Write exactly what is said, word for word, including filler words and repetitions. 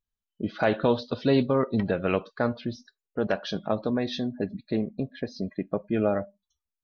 With high cost of labor in developed countries, production automation has become increasingly popular.